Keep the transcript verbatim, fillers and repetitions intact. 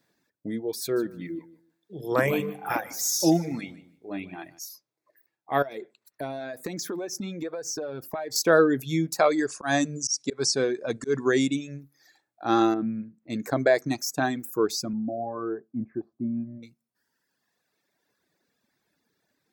We will serve you laying ice. Only laying ice. All right. Uh, thanks for listening. Give us a five-star review. Tell your friends. Give us a, a good rating. Um, and come back next time for some more interesting